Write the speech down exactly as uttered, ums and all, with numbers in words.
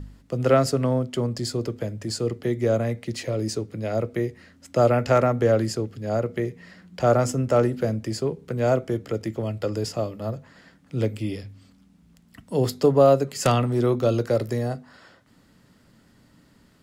पंद्रह सौ नौ चौंती सौ तो पैंती सौ रुपये, ग्यारह इक्की छियाली सौ पंजाह रुपये, सतारह अठारह बयाली सौ पंजाह रुपये, अठारह संताली पैंती सौ पंजाह रुपये प्रति क्वांटल के हिसाब नाल लगी है। उस तो बाद किसान वीरों गल करते हैं